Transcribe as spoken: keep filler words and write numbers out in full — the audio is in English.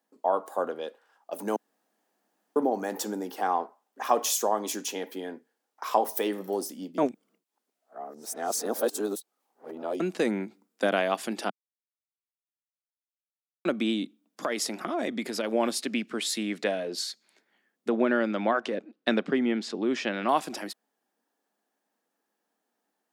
our part of it, of knowing your momentum in the account, how strong is your champion, how favorable is the E B. Oh. One thing that I oftentimes want to be pricing high because I want us to be perceived as the winner in the market and the premium solution, and oftentimes